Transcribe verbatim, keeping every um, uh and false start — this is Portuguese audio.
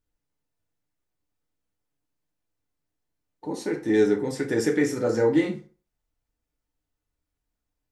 Com certeza, com certeza. Você pensa em trazer alguém?